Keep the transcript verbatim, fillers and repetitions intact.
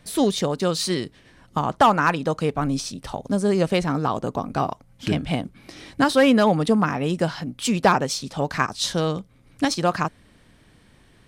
诉求就是呃、到哪里都可以帮你洗头，那是一个非常老的广告 campaign。 那所以呢我们就买了一个很巨大的洗头卡车，那洗头卡